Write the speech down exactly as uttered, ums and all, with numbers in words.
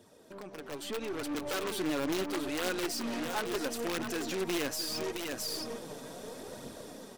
Con precaución y respetar los señalamientos viales ante las fuertes lluvias. lluvias.